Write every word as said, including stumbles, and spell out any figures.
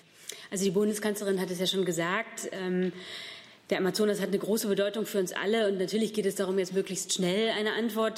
Also die Bundeskanzlerin hat es ja schon gesagt, ähm, der Amazonas hat eine große Bedeutung für uns alle und natürlich geht es darum, jetzt möglichst schnell eine Antwort